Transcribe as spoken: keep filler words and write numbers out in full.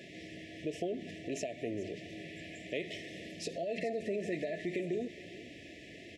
the phone, it'll start playing music, right? So all kinds of things like that we can do.